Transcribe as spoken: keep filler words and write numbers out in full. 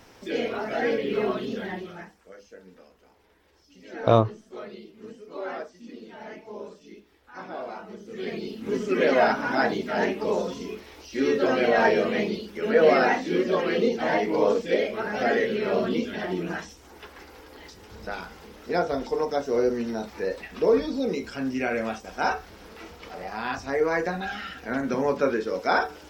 이제 막달릴 요원이 아니마. 어. 자, 皆さんこの歌詞をお読みになってどういうふうに感じられましたか？いやー幸いだななんて思ったでしょうか？